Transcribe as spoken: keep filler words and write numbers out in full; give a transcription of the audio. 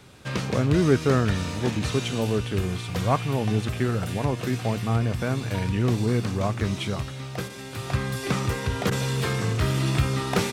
When we return, we'll be switching over to some rock and roll music here at one oh three point nine F M, and you're with Rock and Chuck.